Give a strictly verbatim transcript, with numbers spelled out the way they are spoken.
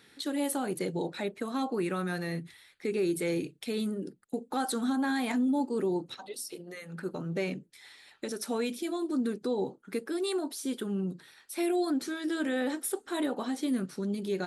제출해서 이제 뭐 발표하고 이러면은 그게 이제 개인 고과 중 하나의 항목으로 받을 수 있는 그건데, 그래서 저희 팀원분들도 그렇게 끊임없이 좀 새로운 툴들을 학습하려고 하시는 분위기가